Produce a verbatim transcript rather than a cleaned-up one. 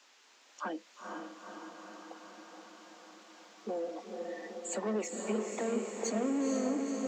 はい。もうすごいです。え、一体ちなみに